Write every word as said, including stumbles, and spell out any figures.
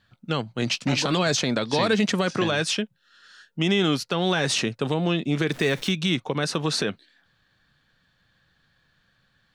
Não, a gente, a gente tá no oeste ainda. Agora sim, a gente vai pro sim. leste. Meninos, então leste. Então vamos inverter aqui. Gui, começa você.